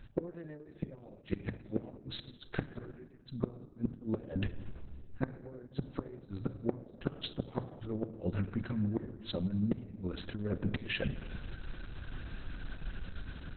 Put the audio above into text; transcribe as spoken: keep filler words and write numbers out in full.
Ordinary theology has long since converted its gold into lead, and words and phrases that once touched the heart of the world have become wearisome and meaningless through repetition.